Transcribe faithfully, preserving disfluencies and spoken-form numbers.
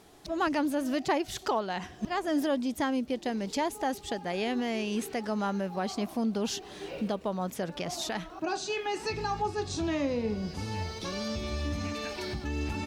Pomagam zazwyczaj w szkole. Razem z rodzicami pieczemy ciasta, sprzedajemy i z tego mamy właśnie fundusz do pomocy orkiestrze. Prosimy sygnał muzyczny.